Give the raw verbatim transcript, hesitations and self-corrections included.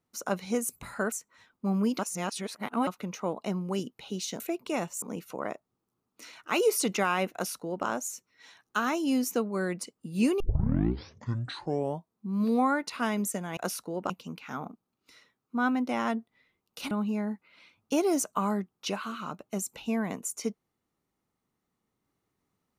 of his purpose when we just self-control and wait patiently for it. I used to drive a school bus. I use the words you need control more times than I a school bus can count. Mom and Dad, can you hear? It is our job as parents to